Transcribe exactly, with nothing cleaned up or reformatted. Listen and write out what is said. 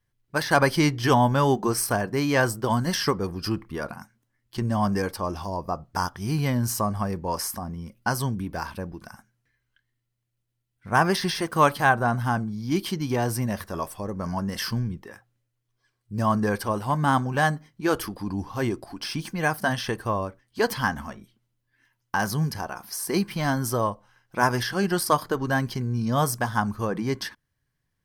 و شبکه جامع و گسترده‌ای از دانش رو به وجود بیارن که نئاندرتال‌ها و بقیه انسان‌های باستانی از اون بی بهره بودن. روش شکار کردن هم یکی دیگه از این اختلاف‌ها رو به ما نشون میده. نئاندرتال‌ها معمولاً یا تو گروه‌های کوچیک میرفتن شکار یا تنهایی. از اون طرف سیپینزا روش‌هایی رو ساخته بودن که نیاز به همکاری